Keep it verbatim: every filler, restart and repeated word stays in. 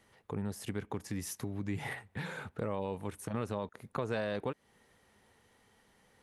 con i nostri percorsi di studi, però forse non lo so, che cosa è, qual